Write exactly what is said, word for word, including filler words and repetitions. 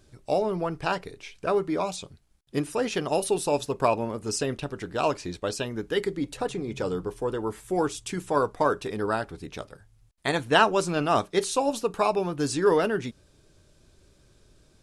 all in one package. That would be awesome. Inflation also solves the problem of the same temperature galaxies by saying that they could be touching each other before they were forced too far apart to interact with each other. And if that wasn't enough, it solves the problem of the zero energy.